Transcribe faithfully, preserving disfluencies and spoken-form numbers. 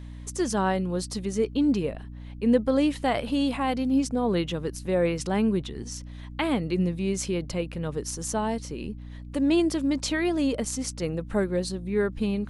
His design was to visit India, in the belief that he had in his knowledge of its various languages, and in the views he had taken of its society, the means of materially assisting the progress of European